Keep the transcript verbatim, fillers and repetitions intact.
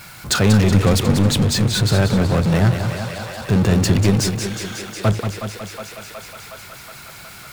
træne lidt, ikke også med ultimativt, så sagde jeg, hvor den er, den der intelligens. Og,